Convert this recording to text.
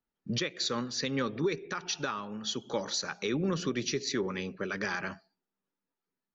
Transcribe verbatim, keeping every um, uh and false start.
Jackson segnò due touchdown su corsa e uno su ricezione in quella gara.